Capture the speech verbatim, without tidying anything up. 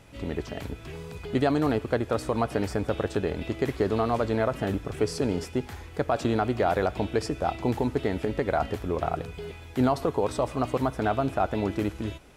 ultimi decenni. Viviamo in un'epoca di trasformazioni senza precedenti che richiede una nuova generazione di professionisti capaci di navigare la complessità con competenze integrate e plurali. Il nostro corso offre una formazione avanzata e multidisciplinare